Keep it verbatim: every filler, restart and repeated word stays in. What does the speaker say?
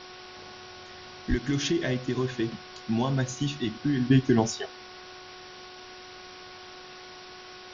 Le clocher a été refait, moins massif et plus élevé que l'ancien.